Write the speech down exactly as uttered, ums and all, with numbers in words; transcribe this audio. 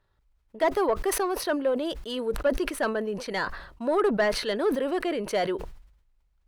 గత ఒక్క సంవత్సరంలోనే ఈ ఉత్పత్తికి సంబంధించిన మూడు బ్యాచ్లను ధృవీకరించారు.